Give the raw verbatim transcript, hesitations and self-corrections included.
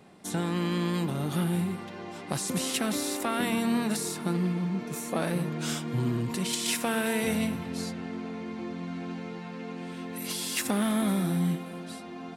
Lass mich aus Feindeshand befreit und ich weiß, ich weiß.